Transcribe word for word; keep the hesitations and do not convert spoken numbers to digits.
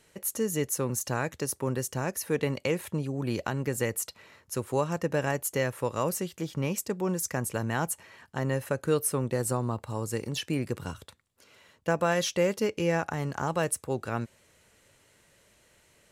Letzter Sitzungstag des Bundestags für den elften Juli angesetzt. Zuvor hatte bereits der voraussichtlich nächste Bundeskanzler Merz eine Verkürzung der Sommerpause ins Spiel gebracht. Dabei stellte er ein Arbeitsprogramm